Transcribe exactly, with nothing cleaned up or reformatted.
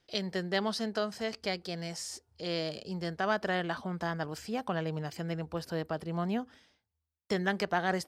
Entendemos entonces que a quienes eh, intentaba atraer la Junta de Andalucía con la eliminación del impuesto de patrimonio tendrán que pagar